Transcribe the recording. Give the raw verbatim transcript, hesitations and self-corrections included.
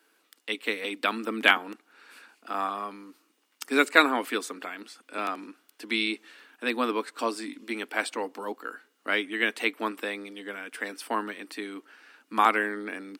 a k a dumb them down. Um, because that's kind of how it feels sometimes. Um, to be, I think one of the books calls it being a pastoral broker, right? You're going to take one thing and you're going to transform it into modern and